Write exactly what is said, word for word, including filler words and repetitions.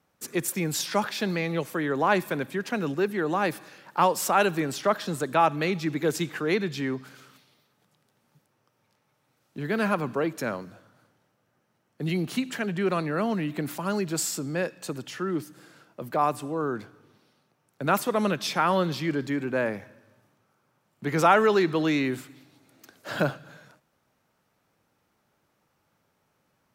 It's the instruction manual for your life, and if you're trying to live your life outside of the instructions that God made you because he created you, you're gonna have a breakdown. And you can keep trying to do it on your own, or you can finally just submit to the truth of God's word. And that's what I'm gonna challenge you to do today. Because I really believe